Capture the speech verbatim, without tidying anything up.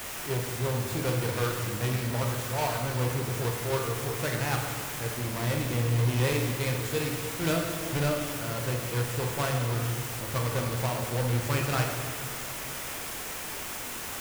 if the Golden Two doesn't get hurt, and maybe Marcus Smart midway through the fourth quarter or fourth second half at the Miami game in the Elite Eight in Kansas City. Who knows? Who knows? Uh, I think they're still playing. We're talking about them in the Final Four, maybe twenty tonight.